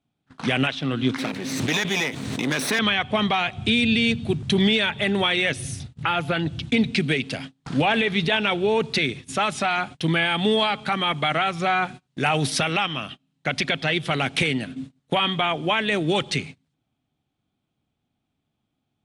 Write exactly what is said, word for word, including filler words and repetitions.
ya National Youth Service. Vile vile nimesema ya kwamba ili kutumia N Y S as an incubator, wale vijana wote sasa tumeamua kama baraza la usalama katika taifa la Kenya kwamba wale wote